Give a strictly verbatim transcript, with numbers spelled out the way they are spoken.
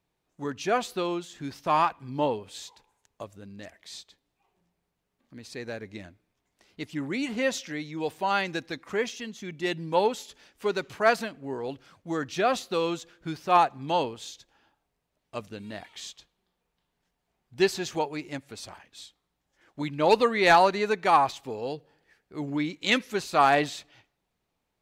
were just those who thought most of the next. Let me say that again. If you read history, you will find that the Christians who did most for the present world were just those who thought most of the next. This is what we emphasize. We know the reality of the gospel. We emphasize